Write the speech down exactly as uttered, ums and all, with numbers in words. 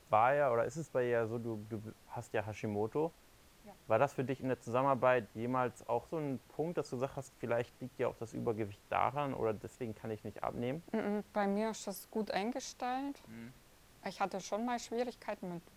war ja, oder ist es bei dir so, du, du hast ja Hashimoto. Ja. War das für dich in der Zusammenarbeit jemals auch so ein Punkt, dass du gesagt hast, vielleicht liegt ja auch das Übergewicht daran oder deswegen kann ich nicht abnehmen? Bei mir ist das gut eingestellt. Mhm. Ich hatte schon mal Schwierigkeiten mit